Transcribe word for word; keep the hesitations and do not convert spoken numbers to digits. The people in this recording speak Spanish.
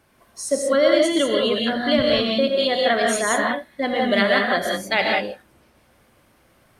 Se puede distribuir ampliamente y atravesar la membrana placentaria.